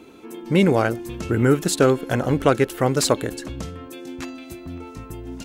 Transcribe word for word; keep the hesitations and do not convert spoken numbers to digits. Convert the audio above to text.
Meanwhile, remove the stove and unplug it from the socket.